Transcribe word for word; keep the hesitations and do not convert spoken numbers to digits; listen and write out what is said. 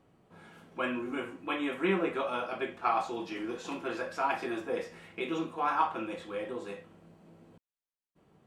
When, when you've really got a, a big parcel due, that's something as exciting as this, it doesn't quite happen this way, does it?